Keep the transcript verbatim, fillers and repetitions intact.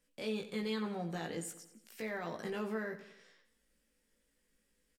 a, an animal that is feral, and over